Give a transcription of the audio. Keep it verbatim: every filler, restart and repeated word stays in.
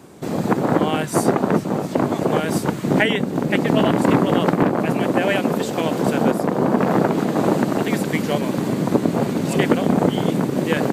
Nice. Nice. Hey, hey, keep roll up, just keep roll up. As my belly and the fish come up to the surface. I think it's a big drama. Just keep it up. Yeah.